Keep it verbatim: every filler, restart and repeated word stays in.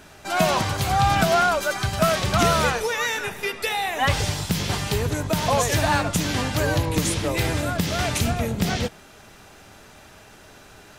Oh, wow, that's a good time. You can win if you dance. Everybody's oh, trying to break your spirit. Keep it